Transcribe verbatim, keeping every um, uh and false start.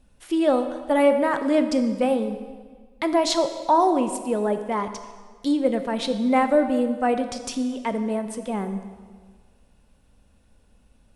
feel that I have not lived in vain, and I shall always feel like that, even if I should never be invited to tea at a manse again.